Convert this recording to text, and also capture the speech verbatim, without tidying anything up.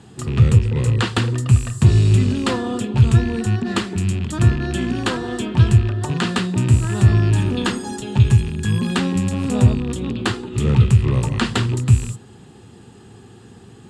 and let it flow. You wanna come with me? You wanna go in the flow? Go in the flow. Let it flow.